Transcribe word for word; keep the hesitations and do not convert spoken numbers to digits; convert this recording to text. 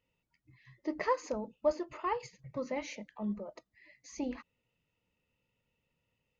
The castle was a prized possession on board sea.